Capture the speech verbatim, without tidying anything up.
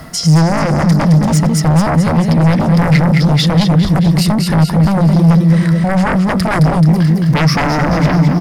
Sinon, c'est ça, c'est avec une valeur d'argent qui est chargée de production sur la compagnie. Bonjour, bonjour, bonjour.